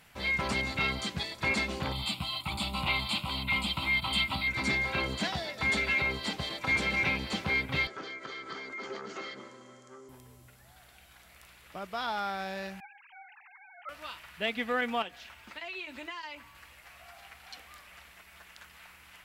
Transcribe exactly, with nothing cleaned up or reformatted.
Bye-bye. Thank you very much. Thank you. Good night.